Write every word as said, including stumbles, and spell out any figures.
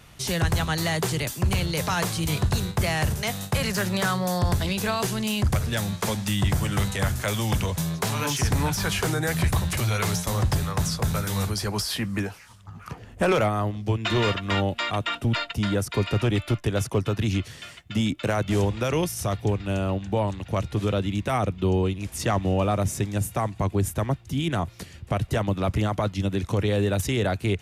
Ce lo andiamo a leggere nelle pagine interne e ritorniamo ai microfoni. Parliamo un po' di quello che è accaduto. Non si, non si accende neanche il computer questa mattina, non so bene come sia possibile. E allora un buongiorno a tutti gli ascoltatori e tutte le ascoltatrici di Radio Onda Rossa. Con un buon quarto d'ora di ritardo iniziamo la rassegna stampa questa mattina. Partiamo dalla prima pagina del Corriere della Sera, che